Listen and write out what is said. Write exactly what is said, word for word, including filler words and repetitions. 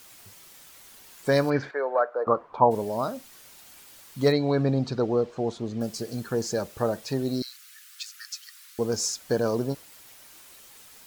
Families feel like they got told a lie. Getting women into the workforce was meant to increase our productivity, which is meant to give all of us better living.